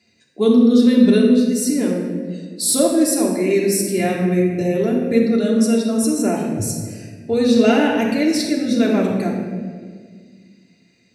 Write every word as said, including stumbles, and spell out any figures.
quando nos lembramos de Sião. Sobre os salgueiros que há no meio dela, penduramos as nossas armas, pois lá aqueles que nos levaram